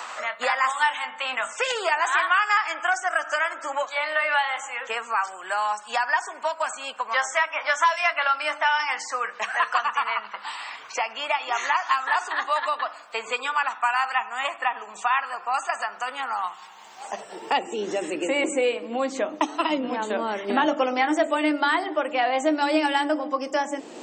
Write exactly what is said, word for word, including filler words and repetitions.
Y a la argentino. Sí, a la ah. semana entró a ese restaurante y tuvo... ¿Quién lo iba a decir? Qué fabuloso. Y hablas un poco así como... Yo, sé que, yo sabía que lo mío estaba en el sur del continente. Shakira, y hablas, hablas un poco... ¿Te enseñó malas palabras nuestras, lunfardo, cosas? Antonio no... Sí, ya sé que sí, sí, sí, mucho. Ay, mucho. Amor, además, los colombianos se ponen mal porque a veces me oyen hablando con un poquito de acento.